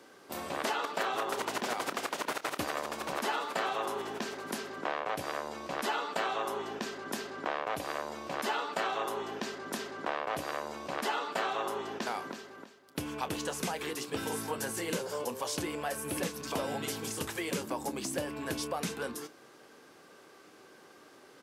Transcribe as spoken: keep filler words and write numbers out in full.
Hab ich das Mic, red ich mir bewusst von der Seele und versteh meistens selbst nicht, warum ich mich so quäle, warum ich selten entspannt bin.